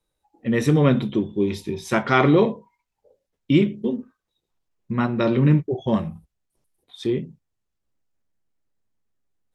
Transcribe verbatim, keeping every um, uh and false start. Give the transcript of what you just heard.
En ese momento tú pudiste sacarlo y pum, mandarle un empujón, ¿sí?